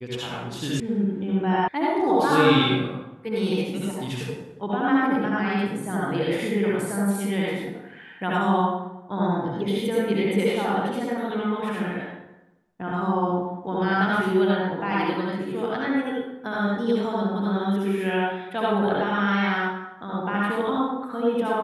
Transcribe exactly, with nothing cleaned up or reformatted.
一个尝试。嗯，明白。哎，那我所以跟你也挺像，你说。我爸妈跟你妈妈也挺像的，也是这种相亲认识的，然后，嗯，也是经别人介绍的，之前他们都是陌生人。然后我妈当时就问了我爸一个问题，说：“啊，那那个，嗯，你以后能不能就是照顾我的爸妈呀？”嗯，我爸说：“哦，可以照